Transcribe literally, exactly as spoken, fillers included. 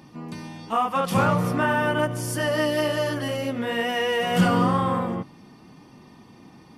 of our twelfth man at silly middle.